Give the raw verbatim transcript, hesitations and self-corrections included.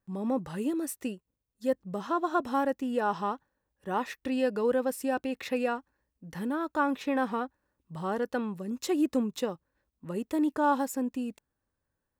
मम भयम् अस्ति यत् बहवः भारतीयाः राष्ट्रियगौरवस्य अपेक्षया धनाकाङ्क्षिणः, भारतं वञ्चयितुं च वैतनिकाः सन्ति इति।